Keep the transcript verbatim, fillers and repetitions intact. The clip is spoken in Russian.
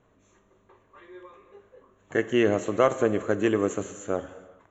какие государства не входили в ссср